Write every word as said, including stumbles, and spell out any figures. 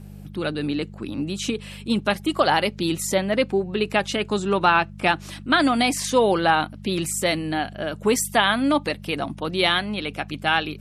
duemilaquindici, in particolare Pilsen, Repubblica Cecoslovacca. Ma non è sola Pilsen eh, quest'anno, perché da un po' di anni le capitali